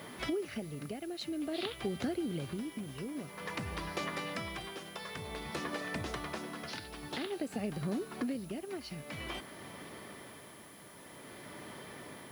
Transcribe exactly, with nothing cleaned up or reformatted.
ويخلي مقرمش من برا وطري ولذيذ من جوا. أنا بسعدهم بالقرمشة.